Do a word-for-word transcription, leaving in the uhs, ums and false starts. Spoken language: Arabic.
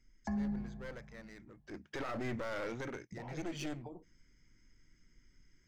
ايه بالنسبة لك يعني بت- بتلعب ايه بقى غير يعني غير بحب الجيم؟ الجيم برضه.